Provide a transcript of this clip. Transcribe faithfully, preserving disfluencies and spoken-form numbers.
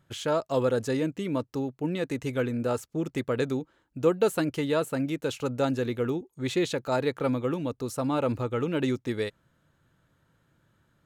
ವರ್ಷ ಅವರ ಜಯಂತಿ ಮತ್ತು ಪುಣ್ಯತಿಥಿಗಳಿಂದ ಸ್ಫೂರ್ತಿ ಪಡೆದು ದೊಡ್ಡ ಸಂಖ್ಯೆಯ ಸಂಗೀತ ಶ್ರದ್ಧಾಂಜಲಿಗಳು, ವಿಶೇಷ ಕಾರ್ಯಕ್ರಮಗಳು ಮತ್ತು ಸಮಾರಂಭಗಳು ನಡೆಯುತ್ತಿವೆ.